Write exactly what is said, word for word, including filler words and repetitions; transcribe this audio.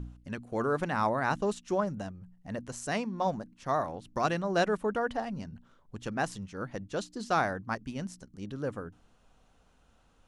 In a quarter of an hour Athos joined them, and at the same moment Charles brought in a letter for D'Artagnan, which a messenger had just desired might be instantly delivered.